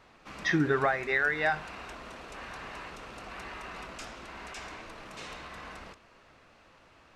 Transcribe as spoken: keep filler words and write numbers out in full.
to the right area.